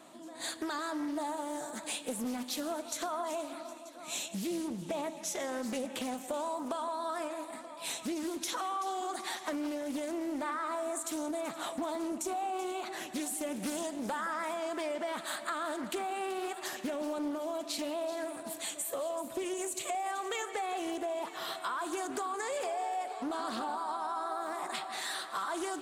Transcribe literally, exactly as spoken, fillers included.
My love is not your toy. You better be careful, boy. You told a million lies to me. One day you said goodbye, baby. I gave you one more chance. So please tell me, baby, are you gonna hit my heart? Are you